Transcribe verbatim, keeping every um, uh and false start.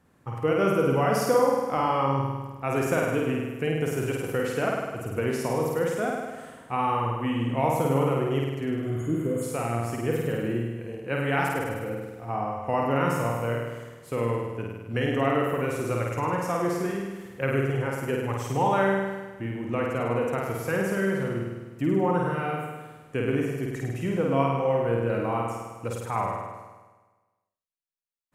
Where does the device go? Um, as I said, we think this is just the first step. It's a very solid first step. Um, we also know that we need to improve this uh, significantly in every aspect of it, uh, hardware and software. So the main driver for this is electronics, obviously. Everything has to get much smaller. We would like to have other types of sensors, and we do want to have the ability to compute a lot more with a lot less power.